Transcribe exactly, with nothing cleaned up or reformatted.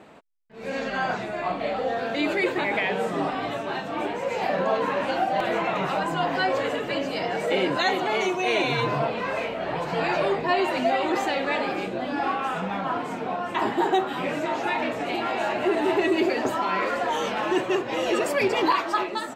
Are you creeping again? Oh, it's not photos, it's videos. That's really weird. We're all posing, we're all so ready. Is this what you do in lectures?